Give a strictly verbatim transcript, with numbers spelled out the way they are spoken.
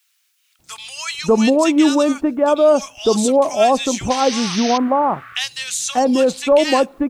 The more you win together, the more awesome prizes you unlock. And there's so much to